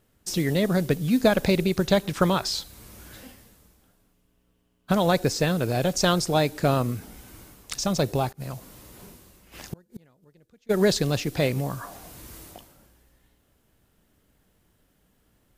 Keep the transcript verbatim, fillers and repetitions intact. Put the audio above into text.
to your neighborhood, but you got to pay to be protected from us. I don't like the sound of that. That sounds like um, it sounds like blackmail. We're, you know, we're going to put you at risk unless you pay more.